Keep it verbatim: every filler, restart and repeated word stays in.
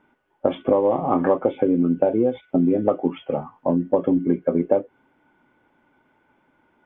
Es troba en roques sedimentàries també en lacustre, on pot omplir cavitats.